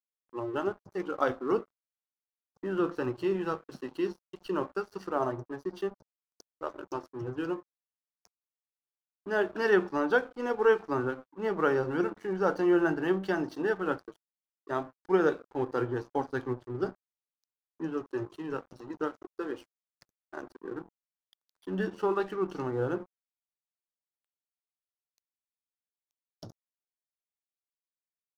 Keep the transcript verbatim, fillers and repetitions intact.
kullanacağını. Tekrar I P root yüz doksan iki nokta yüz altmış sekiz nokta iki nokta sıfır ağına gitmesi için subnet maskını yazıyorum. Nereye kullanacak? Yine buraya kullanacak. Niye buraya yazmıyorum? Çünkü zaten yönlendirmeyi bu kendi içinde yapacaktır. Yani buraya da komutları gireceğiz. Ortadaki notumuzda yüz doksan iki nokta yüz altmış sekiz nokta dört nokta beş enterliyorum. Şimdi soldaki router'ıma gelelim.